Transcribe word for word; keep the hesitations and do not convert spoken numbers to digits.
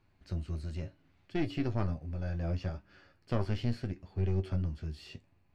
正说之见。这一期的话呢，我们来聊一下造车新势力回流传统车企。